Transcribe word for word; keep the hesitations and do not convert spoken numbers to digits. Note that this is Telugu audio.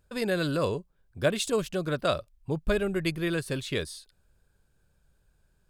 వేసవి నెలల్లో గరిష్ట ఉష్ణోగ్రత ముప్పై రెండు డిగ్రీల సెల్సియస్.